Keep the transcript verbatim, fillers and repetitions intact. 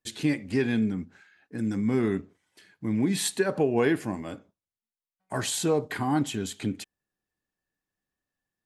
just can't get in the, in the mood. When we step away from it, our subconscious continues